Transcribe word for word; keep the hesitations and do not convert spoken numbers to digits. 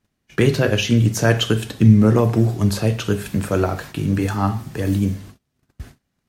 Später erschien die Zeitschrift im Möller Buch- und Zeitschriftenverlag GmbH, Berlin.